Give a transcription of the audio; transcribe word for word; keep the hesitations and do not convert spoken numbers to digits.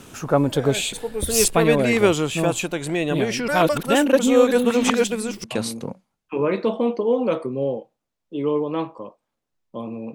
szukamy czegoś to jest po prostu niesprawiedliwe, że świat się tak zmienia. My już Podcast 割と本当音楽もいろいろなんかあの